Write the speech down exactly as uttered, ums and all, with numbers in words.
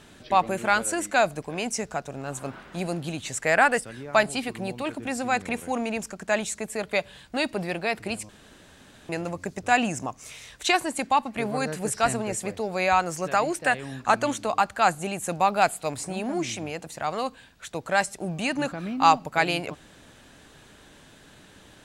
Папой Франциско в документе, который назван «Евангелическая радость», понтифик не только призывает к реформе римско-католической церкви, но и подвергает критике капитализма. В частности, папа приводит высказывание святого Иоанна Златоуста о том, что отказ делиться богатством с неимущими – это все равно, что красть у бедных, а поколение...